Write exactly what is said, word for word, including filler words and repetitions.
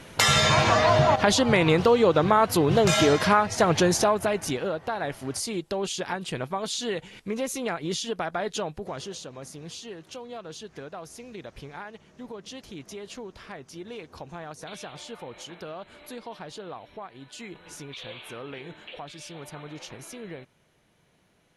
还是每年都有的妈祖嫩格卡，象征消灾解厄、带来福气，都是安全的方式。民间信仰仪式百百种，不管是什么形式，重要的是得到心里的平安。如果肢体接触太激烈，恐怕要想想是否值得。最后还是老话一句：心诚则灵。华视新闻参谋记陈信仁。